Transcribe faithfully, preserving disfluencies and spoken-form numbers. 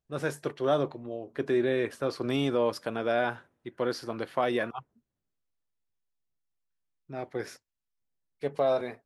no se ha estructurado como, ¿qué te diré? Estados Unidos, Canadá, y por eso es donde falla, ¿no? No, pues, qué padre.